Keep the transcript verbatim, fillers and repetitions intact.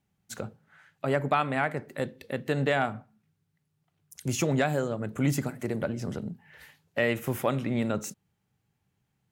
Og jeg kunne bare mærke, at, at, at den der vision, jeg havde om, at politikerne, det er dem, der ligesom sådan er på frontlinjen og